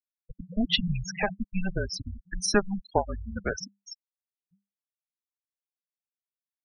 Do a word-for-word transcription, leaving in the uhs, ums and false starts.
The Portuguese Catholic University and several foreign universities.